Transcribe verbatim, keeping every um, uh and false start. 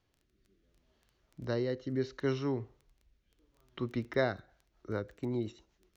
да я тебе скажу тупика заткнись